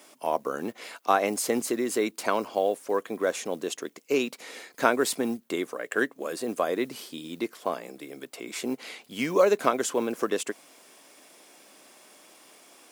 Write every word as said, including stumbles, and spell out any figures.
Auburn. Uh, and since it is a town hall for Congressional District eight, Congressman Dave Reichert was invited. He declined the invitation. You are the Congresswoman for District